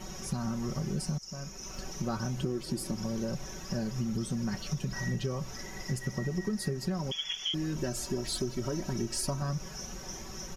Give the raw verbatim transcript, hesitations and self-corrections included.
هم روی آی او اس هستن و همینطور سیستم های ویندوز و مک میتونید همه جا استفاده بکنید. سرویس های آموزشی دستیار صوتی های الکسا هم